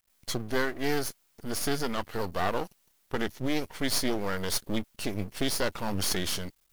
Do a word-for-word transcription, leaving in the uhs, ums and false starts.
So there is, this is an uphill battle, but if we increase the awareness, we can increase that conversation,